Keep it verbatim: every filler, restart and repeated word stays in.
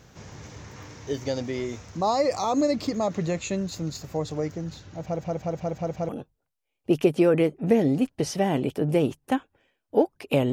is going to be... My, I'm going to keep my prediction since The Force Awakens. I've had, I've had, I've had, I've had, I've had. Vilket gör det väldigt besvärligt att dejta och eller